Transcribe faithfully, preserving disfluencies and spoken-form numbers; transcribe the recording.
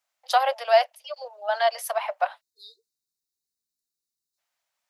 اتشهرت دلوقتي وأنا لسه باحبها. إمم.